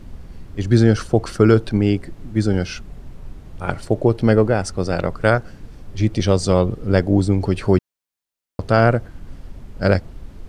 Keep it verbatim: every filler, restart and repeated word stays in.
és bizonyos fok fölött még bizonyos pár fokot meg a gázkazárak rá, és itt is azzal legúzunk, hogy hogy határ,